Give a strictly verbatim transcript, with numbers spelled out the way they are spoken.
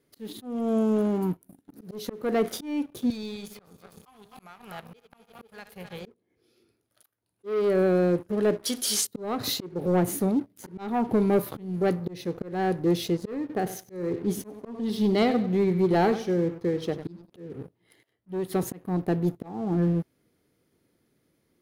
Ce sont des chocolatiers qui sont en Haute-Marne, à Bétancourt-la-Ferrée. Et euh, pour la petite histoire, chez Broisson, c'est marrant qu'on m'offre une boîte de chocolat de chez eux parce qu'ils sont originaires du village que j'habite, deux cent cinquante habitants. Euh,